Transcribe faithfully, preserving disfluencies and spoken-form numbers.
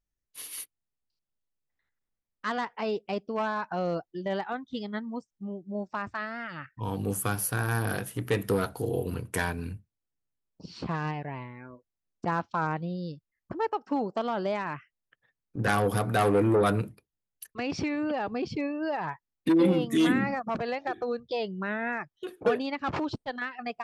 อะไรไอไอตัวเออเดอะไลออนคิงอันนั้นมูสมูมูฟาซ่าอ๋อมูฟาซ่าที่เป็นตัวโกงเหมือนกันใช่แล้วจาฟานี่ทำไมตอบถูกตลอดเลยอ่ะเดาครับเดาล้วนไม่เชื่อไม่เชื่อๆจริงเก่งจริงมากอะพอเป็นเรื่องการ์ตูนเก่งมากวันนี้นะคะผู้ชนะในก